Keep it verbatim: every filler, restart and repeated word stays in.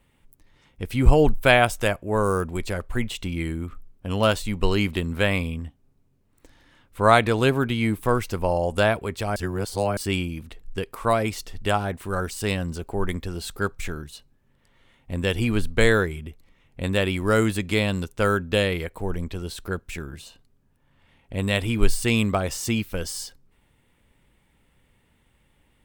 If you hold fast that word which I preached to you, unless you believed in vain. For I delivered to you first of all that which I received, that Christ died for our sins according to the Scriptures, and that he was buried, and that he rose again the third day according to the Scriptures, and that he was seen by Cephas,